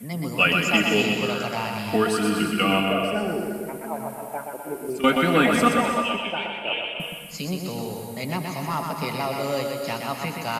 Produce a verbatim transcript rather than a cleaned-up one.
Like people, horses, or dogs. So I feel like something. สิงโตได้นำเข้ามาประเทศเราเลยจากแอฟริกา